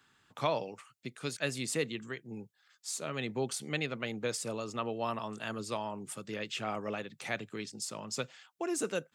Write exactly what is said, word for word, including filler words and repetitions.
cold because, as you said, you'd written so many books, many of them being bestsellers, number one on Amazon for the H R related categories and so on. So, what is it that